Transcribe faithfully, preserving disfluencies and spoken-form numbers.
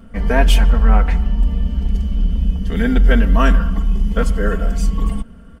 Get that, chunk of rock. To an independent miner, that's paradise.